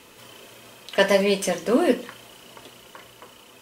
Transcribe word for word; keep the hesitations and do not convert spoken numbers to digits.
Когда ветер дует,